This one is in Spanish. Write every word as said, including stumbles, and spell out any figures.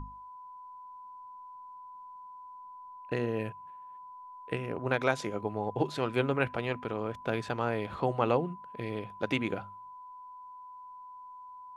Eh, eh, una clásica, como, oh, se me olvidó el nombre en español, pero esta que se llama eh, Home Alone, eh, la típica.